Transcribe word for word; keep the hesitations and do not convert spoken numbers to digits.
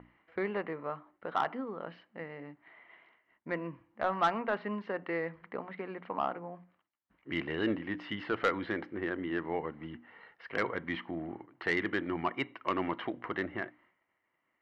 følte, at det var berettiget også. Øh, men der var mange, der synes, at det, det var måske lidt for meget det gode. Vi lavede en lille teaser før udsendelsen her, Mia, hvor vi skrev, at vi skulle tale med nummer et og nummer to på den her